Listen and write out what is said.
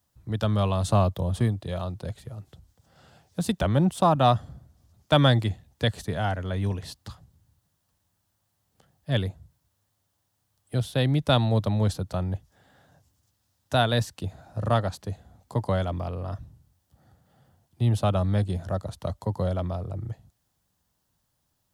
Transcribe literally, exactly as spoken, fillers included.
mitä me ollaan saatu, on synti ja anteeksianto. Ja sitä me nyt saadaan tämänkin tekstin äärellä julistaa. Eli jos ei mitään muuta muisteta, niin tää leski rakasti koko elämällään. Niin saadaan mekin rakastaa koko elämällämme.